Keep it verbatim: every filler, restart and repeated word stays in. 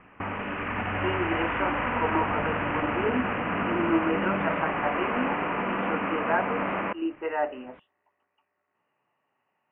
Ingresó como correspondiente en numerosas academias y sociedades literarias.